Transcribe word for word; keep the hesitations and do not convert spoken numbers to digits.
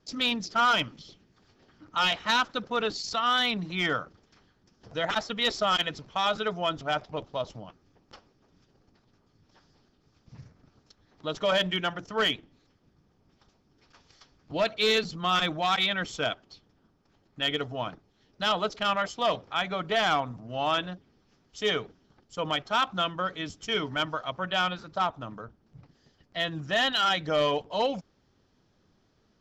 This means times. I have to put a sign here. There has to be a sign. It's a positive one, so I have to put plus one. Let's go ahead and do number three. What is my y-intercept? Negative one. Now let's count our slope. I go down one, two. So my top number is two. Remember, up or down is the top number. And then I go over